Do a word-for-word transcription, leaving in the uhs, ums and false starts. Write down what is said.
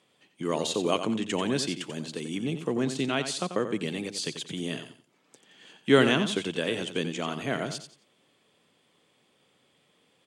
You're also welcome to join us each Wednesday evening for Wednesday night supper beginning at six p.m. Your announcer today has been John Harris.